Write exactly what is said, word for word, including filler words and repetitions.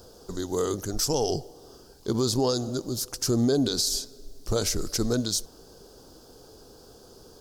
We were in control. It was one that was tremendous pressure, tremendous